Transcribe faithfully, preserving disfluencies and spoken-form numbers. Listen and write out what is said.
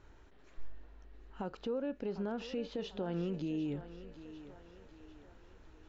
актеры признавшиеся что они геи